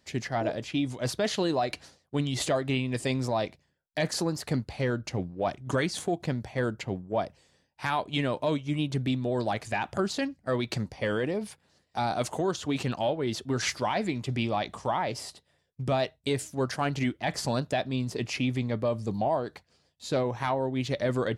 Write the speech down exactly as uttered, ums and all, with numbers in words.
to try to achieve, especially like when you start getting into things like excellence compared to what? Graceful compared to what? How, you know, oh, you need to be more like that person? Are we comparative? Uh, of course, we can always, we're striving to be like Christ, but if we're trying to do excellent, that means achieving above the mark. So how are we to ever